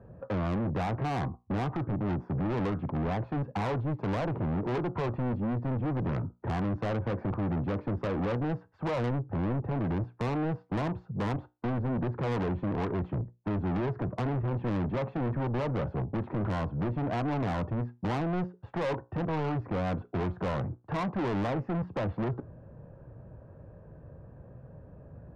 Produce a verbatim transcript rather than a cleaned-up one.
dot com. Not for people with severe allergic reactions, allergies to lidocaine, or the proteins used in Juvederm. Common side effects include injection site redness, swelling, pain, tenderness, firmness, lumps, bumps, bruising, discoloration, or itching. There's a risk of unintentional injection into a blood vessel, which can cause vision abnormalities, blindness, stroke, temporary scabs, or scarring. Talk to a licensed specialist